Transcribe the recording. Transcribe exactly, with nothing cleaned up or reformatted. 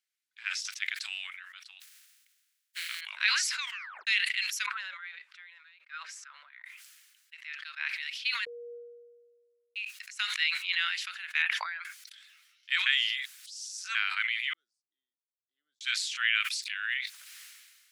It has to take a toll on your mental wellness. I was hoping that at some point in the movie, during the movie, go somewhere. Like, they would go back and be like, he went something, you know, I felt kind of bad for him. It was, yeah, I mean, he was, he was just straight up scary.